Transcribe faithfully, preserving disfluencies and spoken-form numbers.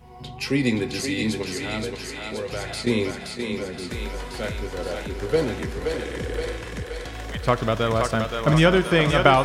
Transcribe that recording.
treating the disease when you have it, or a vaccine, vaccine, vaccine, effective at actually preventing you. We talked about that last time. I mean, the other thing about